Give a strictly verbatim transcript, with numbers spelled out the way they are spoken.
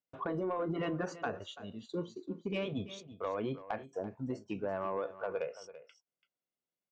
Необходимо выделять достаточные ресурсы и периодически проводить оценку достигаемого прогресса.